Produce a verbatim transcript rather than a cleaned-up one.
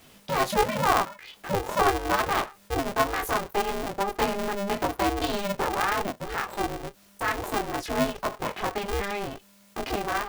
แกช่วยไม่บอกทุกคนว่าแบบหนูต้องมาสอนเต้นหนูต้องเต้นมันไม่ต้องเต้นเองแต่ว่าเดี๋ยวกูหาคนจ้างคนมาช่วยออกแบบท่าเต้นให้โอเคปะ